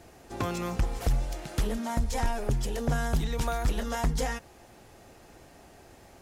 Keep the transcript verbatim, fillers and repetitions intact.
Oh no. Kilimanjaro, Kilimanjaro, Kilimanjaro.